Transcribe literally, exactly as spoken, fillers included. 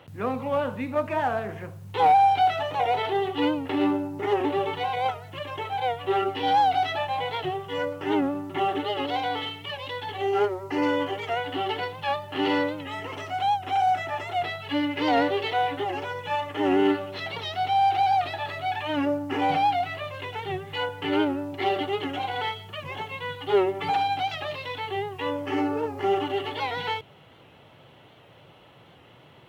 L'angoisse du bocage.